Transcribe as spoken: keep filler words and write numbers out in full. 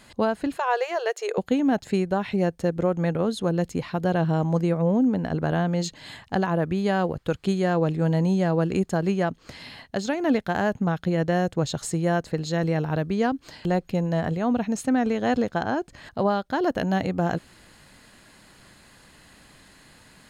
وفي الفعالية التي أقيمت في ضاحية برود ميدوز والتي حضرها مذيعون من البرامج العربية والتركية واليونانية والإيطالية، أجرينا لقاءات مع قيادات وشخصيات في الجالية العربية، لكن اليوم رح نستمع لغير لقاءات. وقالت النائبة